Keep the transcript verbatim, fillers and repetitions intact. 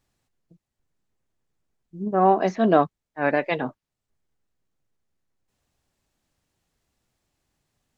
No, eso no, la verdad que no.